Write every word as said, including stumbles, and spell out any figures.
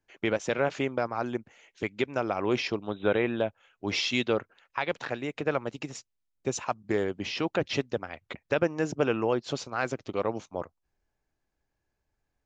بيبقى سرها فين بقى يا معلم؟ في الجبنه اللي على الوش والموتزاريلا والشيدر. حاجه بتخليه كده لما تيجي تس- تسحب ب- بالشوكه تشد معاك. ده بالنسبه للوايت صوص، انا عايزك تجربه في مره.